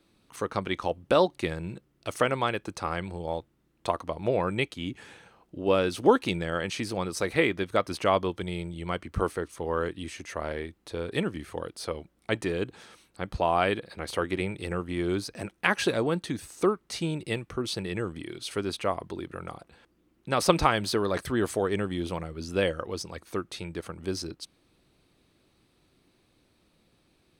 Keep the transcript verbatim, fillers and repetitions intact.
for a company called Belkin. A friend of mine at the time, who I'll talk about more, Nikki, was working there, and she's the one that's like, hey, they've got this job opening. You might be perfect for it. You should try to interview for it. So I did. I applied, and I started getting interviews. And actually, I went to thirteen in-person interviews for this job, believe it or not. Now, sometimes there were like three or four interviews when I was there. It wasn't like thirteen different visits.